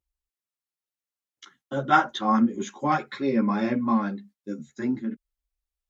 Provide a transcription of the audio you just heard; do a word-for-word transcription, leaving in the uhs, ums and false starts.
At that time it was quite clear in my own mind that the thing had